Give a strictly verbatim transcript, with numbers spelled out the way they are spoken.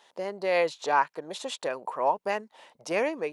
Then there's Jack and Mister Stonecrop, and dearie me,